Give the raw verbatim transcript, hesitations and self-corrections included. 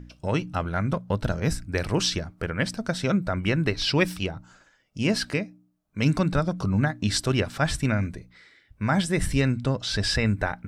Hoy hablando otra vez de Rusia, pero en esta ocasión también de Suecia. Y es que me he encontrado con una historia fascinante. Más de ciento sesenta